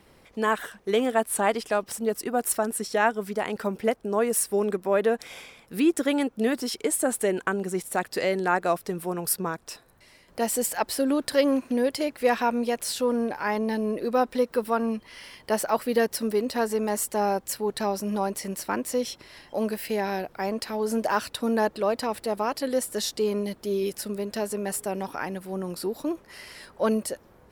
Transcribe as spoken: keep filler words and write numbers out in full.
Nach längerer Zeit, ich glaube, es sind jetzt über zwanzig Jahre, wieder ein komplett neues Wohngebäude. Wie dringend nötig ist das denn angesichts der aktuellen Lage auf dem Wohnungsmarkt? Das ist absolut dringend nötig. Wir haben jetzt schon einen Überblick gewonnen, dass auch wieder zum Wintersemester zweitausendneunzehn zwanzig ungefähr eintausendachthundert Leute auf der Warteliste stehen, die zum Wintersemester noch eine Wohnung suchen. Und